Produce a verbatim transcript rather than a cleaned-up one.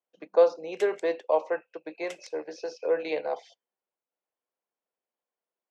because neither bid offered to begin services early enough.